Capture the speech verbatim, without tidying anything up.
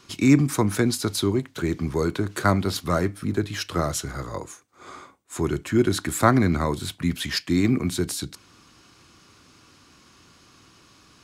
ich eben vom Fenster zurücktreten wollte, kam das Weib wieder die Straße herauf. Vor der Tür des Gefangenenhauses blieb sie stehen und setzte